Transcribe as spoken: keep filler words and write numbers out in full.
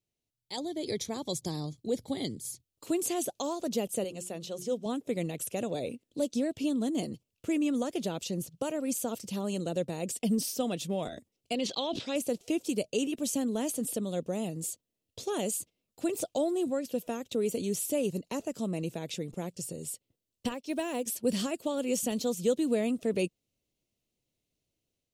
Elevate your travel style with Quince. Quince has all the jet-setting essentials you'll want for your next getaway, like European linen, premium luggage options, buttery soft Italian leather bags, and so much more. And is all priced at fifty to eighty percent less than similar brands. Plus, Quince only works with factories that use safe and ethical manufacturing practices. Pack your bags with high-quality essentials you'll be wearing for vacation.